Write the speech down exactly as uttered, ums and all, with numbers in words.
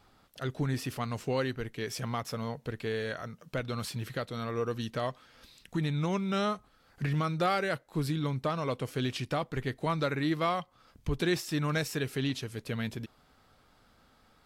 alcuni si fanno fuori perché si ammazzano, perché perdono significato nella loro vita. Quindi non rimandare a così lontano la tua felicità, perché quando arriva potresti non essere felice effettivamente.